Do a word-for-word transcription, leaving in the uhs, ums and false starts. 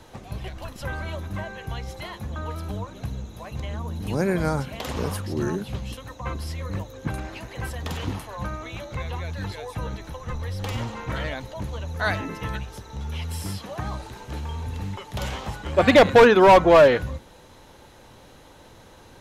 It puts a real pep in my step. What's more, right now, if you want to that's weird. From Sugar Bomb cereal, you can send them in for a real Doctor Zorro Dakota wristband and a booklet of fun activities. It's swell. I think I pointed the wrong way.